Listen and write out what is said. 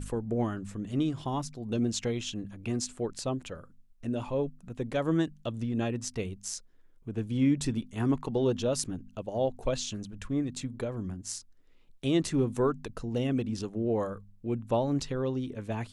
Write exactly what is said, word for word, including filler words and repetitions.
forborne from any hostile demonstration against Fort Sumter in the hope that the government of the United States, with a view to the amicable adjustment of all questions between the two governments, and to avert the calamities of war, would voluntarily evacuate